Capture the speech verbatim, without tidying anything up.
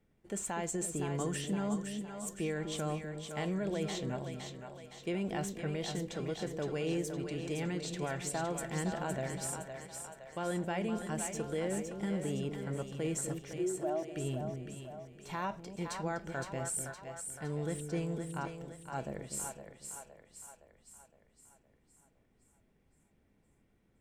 synthesizes the emotional, spiritual, and relational, giving us permission to look at the ways we do damage to ourselves and others, while inviting us to live and lead from a place of true well-being, tapped into our purpose and lifting up others.